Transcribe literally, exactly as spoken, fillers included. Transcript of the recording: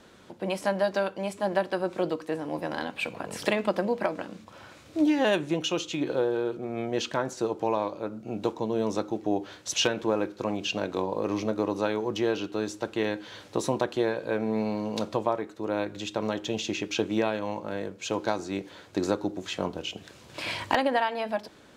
Niestandardowe, niestandardowe produkty zamówione na przykład, z którymi potem był problem. Nie, w większości e, mieszkańcy Opola dokonują zakupu sprzętu elektronicznego, różnego rodzaju odzieży. To jest takie, to są takie e, towary, które gdzieś tam najczęściej się przewijają e, przy okazji tych zakupów świątecznych. Ale generalnie warto